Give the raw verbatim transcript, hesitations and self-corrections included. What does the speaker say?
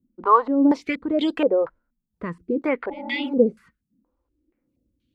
同情はしてくれるけど、助けてくれないんです。